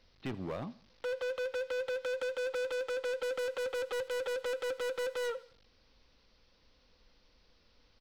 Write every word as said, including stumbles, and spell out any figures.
terroir,